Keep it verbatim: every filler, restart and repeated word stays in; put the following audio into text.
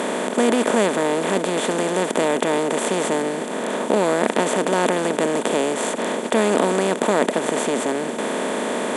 Lady Clavering had usually lived there during the season, or, as had latterly been the case, during only a part of the season.